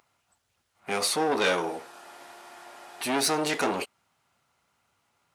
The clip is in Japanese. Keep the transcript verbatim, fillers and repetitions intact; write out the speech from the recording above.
いやそうだよ。じゅうさんじかんの